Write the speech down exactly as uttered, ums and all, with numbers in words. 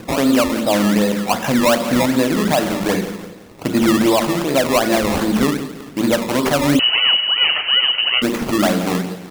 그런 자들 가운데 악한 자와 불량자들이 다 있는데 그들이 우리와 함께 가지 아니하였으니 우리가 거룩하지 그러지 말고